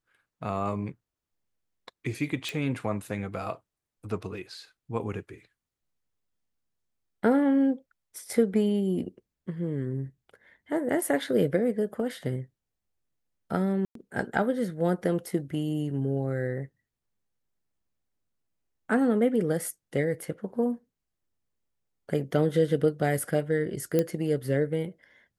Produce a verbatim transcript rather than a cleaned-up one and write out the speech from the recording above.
Um, if you could change one thing about the police, what would it be? Um, to be, hmm, that, that's actually a very good question. Um, I, I would just want them to be more, I don't know, maybe less stereotypical. Like, don't judge a book by its cover. It's good to be observant,